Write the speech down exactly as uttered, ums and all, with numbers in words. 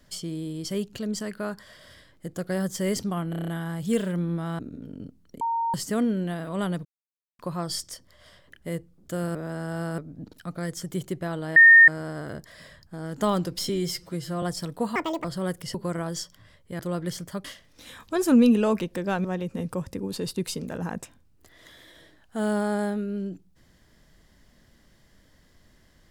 seiklemisega, et aga jah, et see esmane hirm hästi on, oleneb kohast, et äh, aga et see tihtipeale äh, taandub siis, kui sa oled seal kohal, sa oledki suukorras ja tuleb lihtsalt hak-. On sul mingi loogika ka, valid neid kohti, kuhu sa just üksinda lähed? Ähm,